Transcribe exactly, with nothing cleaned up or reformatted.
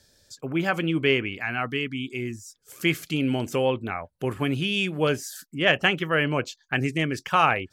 So we have a new baby, and our baby is fifteen months old now. But when he was, yeah, thank you very much. And his name is Kai.